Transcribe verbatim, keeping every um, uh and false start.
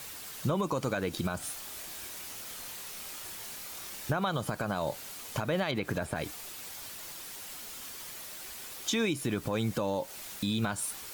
飲むことができます。生の魚を食べないでください。注意するポイントを言います。